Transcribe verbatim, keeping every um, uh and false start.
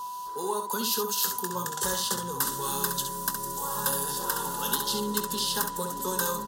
Owa konsho shakuwa mtasha no wacha. Manichindi pisha potona.